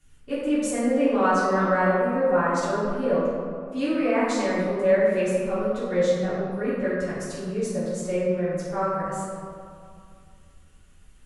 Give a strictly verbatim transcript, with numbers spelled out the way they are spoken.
If the obscenity laws are not radically revised or repealed, few reactionaries will dare to face the public derision that will greet their attempts to use them to stay women's progress.